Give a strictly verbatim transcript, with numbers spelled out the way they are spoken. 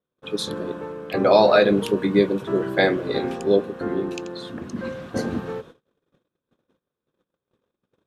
Participate, and all items will be given to her family and local communities.